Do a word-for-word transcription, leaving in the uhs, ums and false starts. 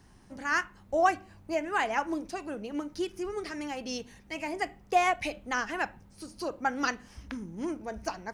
พระโอ้ยเวียนไม่ไหวแล้วมึงช่วยกูเดี๋ยวนี้มึงคิดซิว่ามึงทำยังไงดีในการที่จะแก้เผ็ดนาให้แบบสุดๆมันๆวันจันทร์นะ